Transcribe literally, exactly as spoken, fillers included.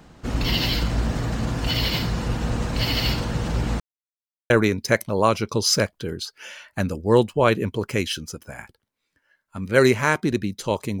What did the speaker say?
and technological sectors and the worldwide implications of that. I'm very happy to be talking